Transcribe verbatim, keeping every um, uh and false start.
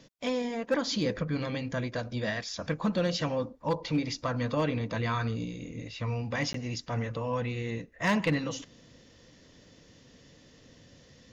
Eh, però sì, è proprio una mentalità diversa. Per quanto noi siamo ottimi risparmiatori, noi italiani siamo un paese di risparmiatori, e anche nel nostro